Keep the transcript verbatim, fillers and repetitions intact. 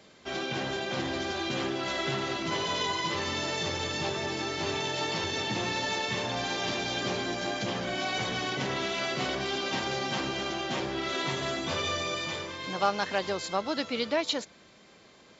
На волнах Радио Свобода передача